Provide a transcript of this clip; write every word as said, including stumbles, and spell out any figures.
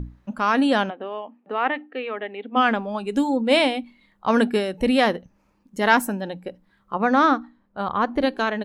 காலியானதோ துவாரகையோட நிர்மாணமோ எதுவுமே அவனுக்கு தெரியாது ஜராசந்தனுக்கு. அவனா ஆத்திரக்காரனுக்கு